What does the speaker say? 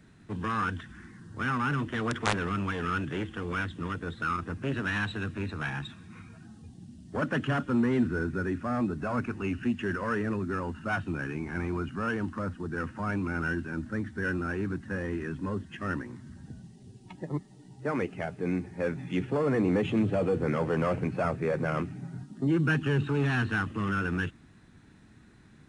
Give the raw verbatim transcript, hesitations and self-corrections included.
Broad. Well, I don't care which way the runway runs, east or west, north or south. A piece of ass is a piece of ass. What the captain means is that he found the delicately featured Oriental girls fascinating, and he was very impressed with their fine manners and thinks their naivete is most charming. Tell me, Captain, have you flown any missions other than over North and South Vietnam? You bet your sweet ass I've flown other missions.